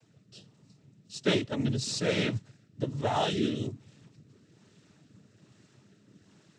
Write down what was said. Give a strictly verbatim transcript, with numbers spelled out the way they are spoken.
state. I'm going to save the value